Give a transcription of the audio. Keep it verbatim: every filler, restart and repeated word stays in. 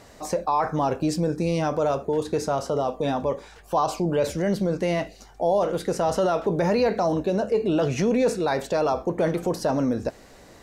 से आठ मार्कीज़ मिलती हैं यहाँ पर आपको। उसके साथ साथ आपको यहाँ पर फास्ट फूड रेस्टोरेंट्स मिलते हैं और उसके साथ साथ आपको बहरिया टाउन के अंदर एक लग्जूरियस लाइफस्टाइल आपको ट्वेंटी फोर सेवन मिलता है।